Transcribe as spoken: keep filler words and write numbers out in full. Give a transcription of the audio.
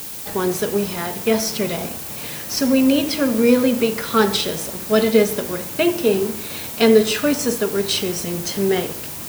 ones that we had yesterday. So we need to really be conscious of what it is that we're thinking and the choices that we're choosing to make.